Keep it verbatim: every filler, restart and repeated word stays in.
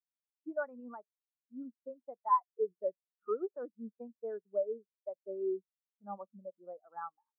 you know what I mean? Like, you think that that is the truth, or do you think there's ways that they can almost manipulate around that?